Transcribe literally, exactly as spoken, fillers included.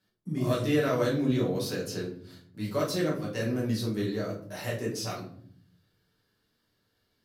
Og det er der jo alle mulige årsager til. Vi kan godt tale om, hvordan man ligesom vælger at have den sammen.